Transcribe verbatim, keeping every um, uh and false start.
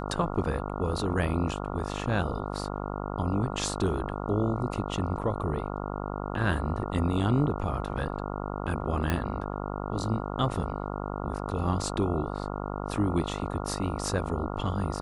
The top of it was arranged with shelves, on which stood all the kitchen crockery, and in the under part of it, at one end, was an oven with glass doors through which he could see several pies